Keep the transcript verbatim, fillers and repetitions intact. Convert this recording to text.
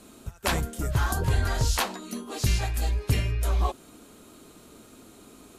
Thank you. How can I show you? Wish I could get the whole